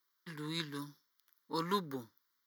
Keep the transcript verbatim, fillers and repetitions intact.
lù ilu, olugbo